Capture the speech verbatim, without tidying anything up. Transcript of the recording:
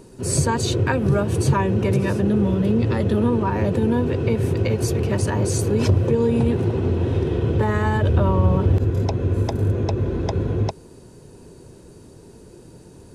Such a rough time getting up in the morning. I don't know why. I don't know if it's because I sleep really bad or